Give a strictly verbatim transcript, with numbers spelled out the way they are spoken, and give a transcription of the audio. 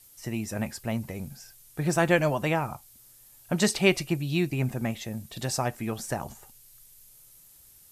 to these unexplained things, because I don't know what they are. I'm just here to give you the information to decide for yourself.